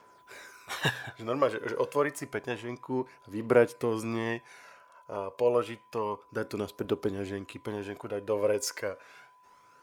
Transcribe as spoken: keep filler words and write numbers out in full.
že normálne, že, že otvoriť si peňaženku, vybrať to z nej, a položiť to, dať to naspäť do peňaženky, peňaženku dať do vrecka.